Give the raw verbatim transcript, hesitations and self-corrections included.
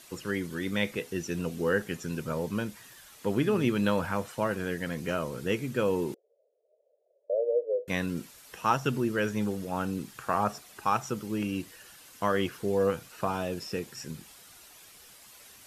three remake is in the work, it's in development, but we don't even know how far they're gonna go. They could go and possibly Resident Evil one, possibly R E four, five, six, and